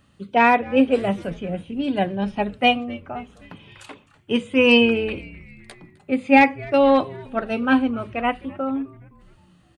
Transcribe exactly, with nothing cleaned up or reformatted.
desde la sociedad civil, al no ser técnicos, ese, ese acto por demás democrático